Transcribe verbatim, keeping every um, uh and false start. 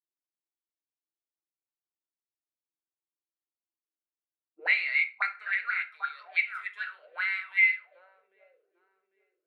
नहीं, एक बात तो है ना कि इन फ्यूचर